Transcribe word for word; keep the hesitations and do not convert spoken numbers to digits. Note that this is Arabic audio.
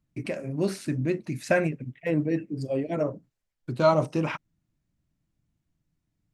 ك- بص البت في ثانيه، تخيل بنت صغيره بتعرف تلحق